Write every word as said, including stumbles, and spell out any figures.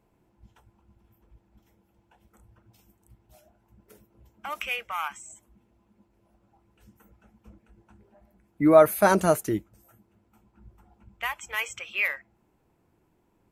Okay, boss. You are fantastic. That's nice to hear.